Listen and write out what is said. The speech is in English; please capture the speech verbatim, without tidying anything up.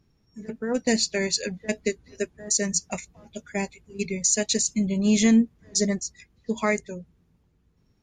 The protestors objected to the presence of autocratic leaders such as Indonesian President Suharto.